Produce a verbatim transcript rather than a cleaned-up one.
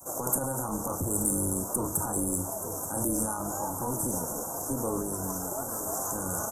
วัฒนธรรมประเพณีตรุษไทยอันดีงามของท้องถิ่นที่บริเวณ